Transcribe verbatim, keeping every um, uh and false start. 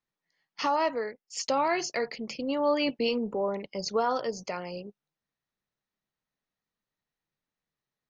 However, stars are continually being born as well as dying.